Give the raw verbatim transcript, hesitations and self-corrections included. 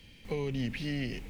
เออดีพี่